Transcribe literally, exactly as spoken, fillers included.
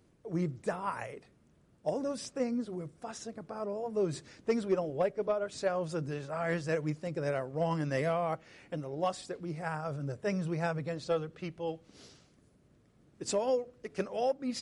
We've died. All those things we're fussing about, all those things we don't like about ourselves, the desires that we think that are wrong and they are, and the lusts that we have and the things we have against other people. It's all, it can all be